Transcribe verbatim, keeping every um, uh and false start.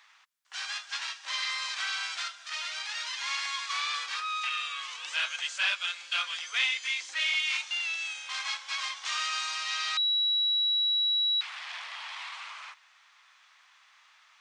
seventy-seven W A B C.